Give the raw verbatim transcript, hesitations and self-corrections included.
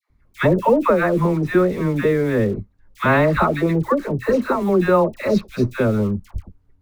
Mijn opa rijdt momenteel in een B M W, maar hij gaat binnenkort een Tesla Model S bestellen.